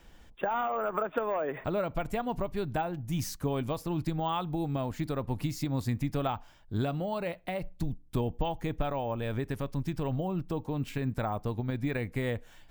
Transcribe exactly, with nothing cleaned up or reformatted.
Ciao, un abbraccio a voi. Allora, partiamo proprio dal disco. Il vostro ultimo album, uscito da pochissimo, si intitola L'amore è tutto, poche parole. Avete fatto un titolo molto concentrato, come dire che